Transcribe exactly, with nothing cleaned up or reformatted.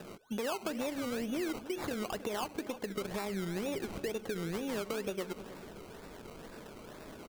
была поддержана идея успешного операции по поддержанию мира и сферы применения этого договора.